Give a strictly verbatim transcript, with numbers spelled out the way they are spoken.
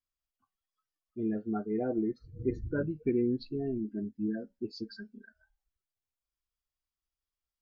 En las maderables, esta diferencia en cantidad es exagerada.